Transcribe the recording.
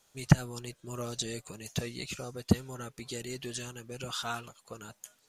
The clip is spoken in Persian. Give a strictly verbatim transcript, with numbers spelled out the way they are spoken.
می توانید مراجعه کنید تا یک رابطه مربیگری دو جانبه را خلق کند.